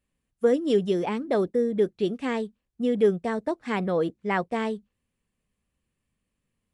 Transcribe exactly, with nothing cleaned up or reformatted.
Với nhiều dự án đầu tư được triển khai, như đường cao tốc Hà Nội, Lào Cai,